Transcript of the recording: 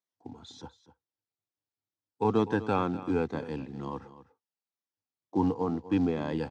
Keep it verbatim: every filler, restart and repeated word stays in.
nukkumassa. Odotetaan yötä, Elinor, kun on pimeää ja